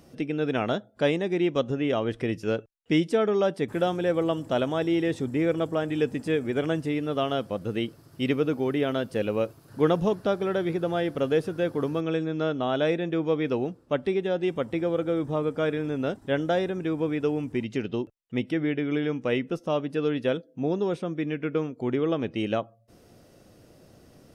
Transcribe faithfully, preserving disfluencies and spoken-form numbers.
എത്തിക്കുന്നതിനാണ് കൈനകരി പദ്ധതി ആവിഷ്കരിച്ചത്. പീച്ചാടുള്ള ചെക്ക് ഡാമിലെ വെള്ളം തലമാലിയിലെ ശുദ്ധീകരണ പ്ലാന്റിലെത്തിച്ച് വിതരണം ചെയ്യുന്നതാണ് പദ്ധതി. ഇരുപത് കോടിയാണ് ചെലവ്. ഗുണഭോക്താക്കളുടെ വിഹിതമായി പ്രദേശത്തെ കുടുംബങ്ങളിൽ നിന്ന് നാലായിരം രൂപ വീതവും പട്ടികജാതി പട്ടികവർഗ വിഭാഗക്കാരിൽ നിന്ന് രണ്ടായിരം രൂപ വീതവും പിരിച്ചെടുത്തു. മിക്ക വീടുകളിലും പൈപ്പ് സ്ഥാപിച്ചതൊഴിച്ചാൽ മൂന്ന് വർഷം പിന്നിട്ടിട്ടും കുടിവെള്ളം എത്തിയില്ല.